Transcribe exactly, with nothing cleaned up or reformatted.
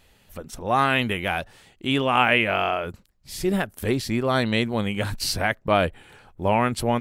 offensive line. They got Eli. Uh, see that face Eli made when he got sacked by Lawrence one